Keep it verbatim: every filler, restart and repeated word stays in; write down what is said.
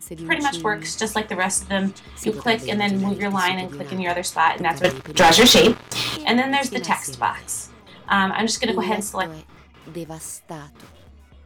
Pretty much works just like the rest of them. You click and then move your line and click in your other spot, and that's what draws your shape. And then there's the text box. Um, I'm just going to go ahead and select